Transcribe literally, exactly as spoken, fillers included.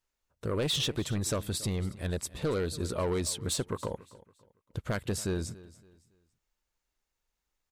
The relationship between self-esteem and its pillars is always reciprocal. The practice is